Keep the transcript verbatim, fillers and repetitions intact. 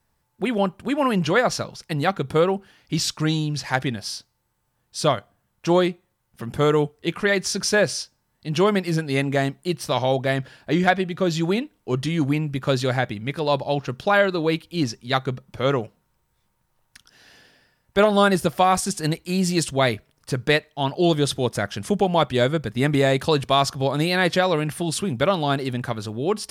We want we want to enjoy ourselves. And Jakob Poeltl, he screams happiness. So, joy from Poeltl, it creates success. Enjoyment isn't the end game, it's the whole game. Are you happy because you win, or do you win because you're happy? Michelob Ultra Player of the Week is Jakob Poeltl. BetOnline is the fastest and the easiest way to bet on all of your sports action. Football might be over, but the N B A, college basketball, and the N H L are in full swing. BetOnline even covers awards,